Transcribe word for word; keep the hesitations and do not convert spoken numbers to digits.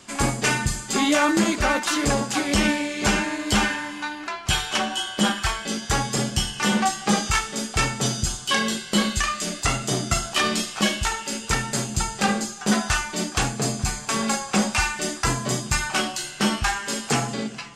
이암이 같이 웃기